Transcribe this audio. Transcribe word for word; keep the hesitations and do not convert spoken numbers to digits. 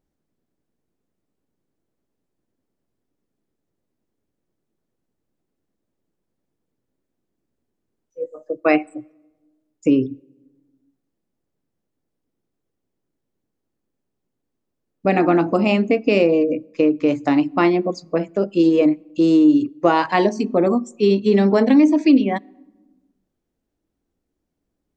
Sí, por supuesto. Sí. Bueno, conozco gente que, que, que está en España, por supuesto, y, en- y va a los psicólogos y, y no encuentran esa afinidad.